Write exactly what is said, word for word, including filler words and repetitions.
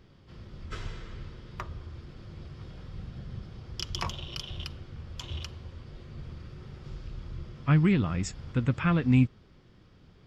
I realize that the pallet needs